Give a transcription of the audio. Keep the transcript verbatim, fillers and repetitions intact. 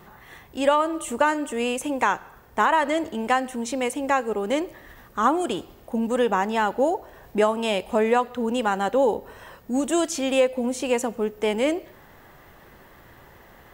이런 주관주의 생각, 나라는 인간 중심의 생각으로는 아무리 공부를 많이 하고 명예, 권력, 돈이 많아도 우주 진리의 공식에서 볼 때는